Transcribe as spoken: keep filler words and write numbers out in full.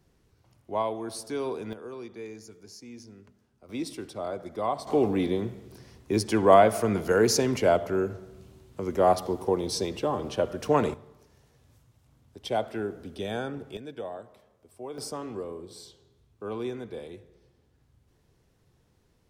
While we're still in the early days of the season of Eastertide, the gospel reading is derived from the very same chapter of the Gospel according to Saint John, chapter twenty. The chapter began in the dark, before the sun rose, early in the day,